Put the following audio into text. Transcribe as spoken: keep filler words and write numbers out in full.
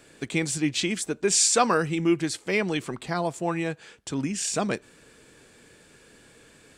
the Kansas City Chiefs that this summer he moved his family from California to Lee's Summit.